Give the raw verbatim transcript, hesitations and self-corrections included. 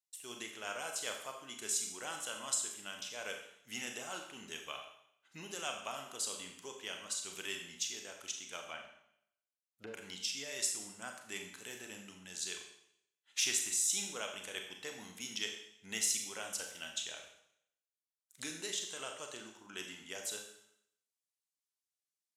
Este o declarație a faptului că siguranța noastră financiară vine de altundeva, nu de la bancă sau din propria noastră vrednicie de a câștiga bani. Dărnicia este un act de încredere în Dumnezeu și este singura prin care putem învinge nesiguranța financiară. Gândește-te la toate lucrurile din viață